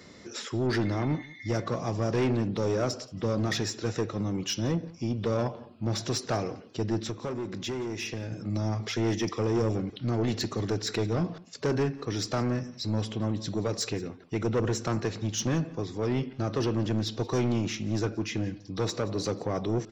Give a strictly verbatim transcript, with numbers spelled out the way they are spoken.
służy nam jako awaryjny dojazd do naszej strefy ekonomicznej i do Mostostalu. Kiedy cokolwiek dzieje się na przejeździe kolejowym na ulicy Kordeckiego, wtedy korzystamy z mostu na ulicy Głowackiego. Jego dobry stan techniczny pozwoli na to, że będziemy spokojniejsi, nie zakłócimy dostaw do zakładów,